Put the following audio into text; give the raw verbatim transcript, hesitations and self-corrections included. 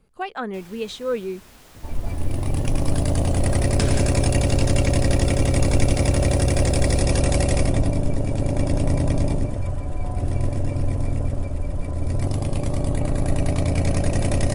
Quite honored, we assure you.